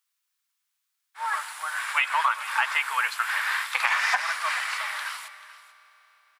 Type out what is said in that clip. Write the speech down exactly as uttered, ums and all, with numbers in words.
Wait, hold on. I take orders from him. Okay.